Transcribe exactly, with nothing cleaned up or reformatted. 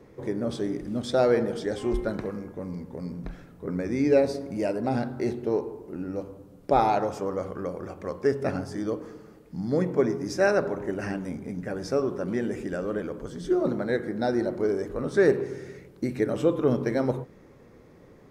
Que no, se, no saben o se asustan con, con, con, con medidas, y además esto, los paros o los, los, las protestas han sido muy politizadas porque las han encabezado también legisladores de la oposición, de manera que nadie la puede desconocer, y que nosotros no tengamos